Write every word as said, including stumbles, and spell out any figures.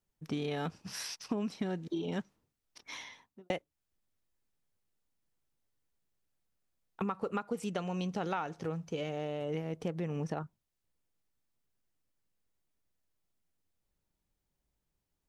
Dio, oh mio Dio. Beh, ma, co- ma così da un momento all'altro ti è, ti è venuta?